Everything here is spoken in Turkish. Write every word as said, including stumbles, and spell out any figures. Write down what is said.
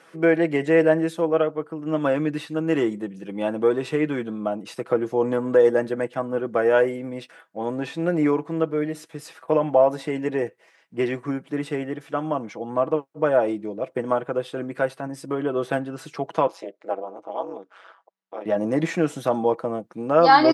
Böyle gece eğlencesi olarak bakıldığında Miami dışında nereye gidebilirim? Yani, böyle, şey duydum ben, işte, Kaliforniya'nın da eğlence mekânları bayağı iyiymiş. Onun dışında New York'un da, böyle, spesifik olan bazı şeyleri, gece kulüpleri, şeyleri filan varmış. Onlar da bayağı iyi diyorlar. Benim arkadaşlarım birkaç tanesi, böyle, Los Angeles'ı çok tavsiye ettiler bana, tamam mı? Yani, ne düşünüyorsun sen bu hakan hakkında? Yani